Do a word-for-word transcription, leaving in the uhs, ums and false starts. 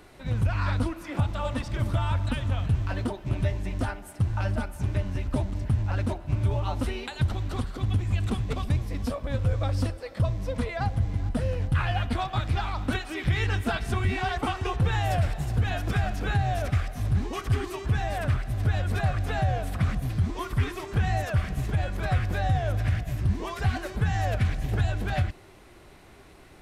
Gesagt, gut, sie hat auch nicht gefragt, Alter. Alle gucken, wenn sie tanzt, alle tanzen, wenn sie guckt. Alle gucken nur auf sie. Alter, guck, guck, guck mal, wie sie jetzt guckt. Ich wink sie zu mir rüber, shit, sie kommt zu mir. Alter, komm mal klar, wenn sie redet, sagst du ihr einfach nur Bäm, Bäm, Bäm, Bäm. Und du so Bäm, Bäm, Bäm, Bäm. Und wir so Bäm, Bäm, Bäm, Bäm. Und alle Bäm, Bäm, Bäm.